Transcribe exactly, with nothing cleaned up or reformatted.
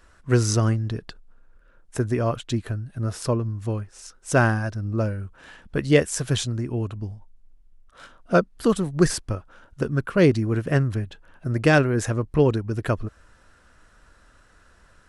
"Resigned it," said the Archdeacon in a solemn voice, sad and low, but yet sufficiently audible. A sort of whisper that Macready would have envied, and the galleries have applauded with a couple of